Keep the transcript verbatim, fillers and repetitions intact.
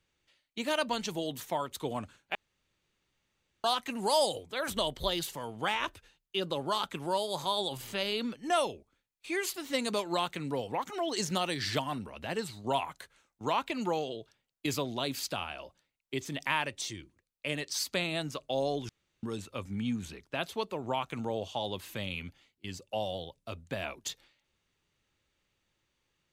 You got a bunch of old farts going, rock and roll. There's no place for rap in the Rock and Roll Hall of Fame. No. Here's the thing about rock and roll. Rock and roll is not a genre. That is rock. Rock and roll is a lifestyle. It's an attitude, and it spans all genres of music. That's what the Rock and Roll Hall of Fame is all about.